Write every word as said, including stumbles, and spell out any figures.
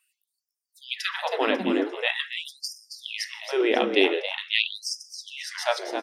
One of completely outdated.